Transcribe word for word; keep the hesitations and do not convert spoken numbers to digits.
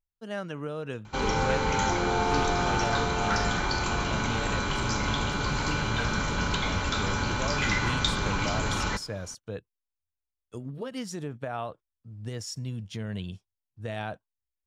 Go down the road of the web we've already reached a lot of success, but what is it about this new journey that